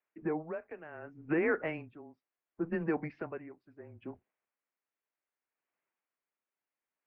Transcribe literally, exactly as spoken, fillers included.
they'll recognize their angels, but then there'll be somebody else's angel.